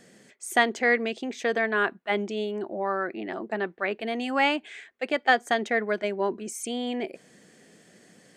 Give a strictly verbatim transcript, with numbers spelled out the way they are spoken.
centered, making sure they're not bending or, you know, gonna break in any way, but get that centered where they won't be seen.